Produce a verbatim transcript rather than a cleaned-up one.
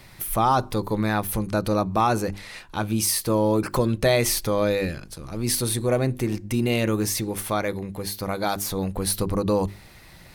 fatto, come ha affrontato la base, ha visto il contesto e insomma, ha visto sicuramente il dinero che si può fare con questo ragazzo, con questo prodotto.